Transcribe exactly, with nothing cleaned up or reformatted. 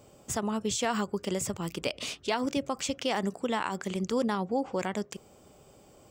ಸಮಾವೇಶ ಹಾಗೂ ಕೆಲಸವಾಗಿದೆ. ಯಾವುದೇ ಪಕ್ಷಕ್ಕೆ ಅನುಕೂಲ ಆಗಲೆಂದು ನಾವು ಹೋರಾಡುತ್ತೇವೆ.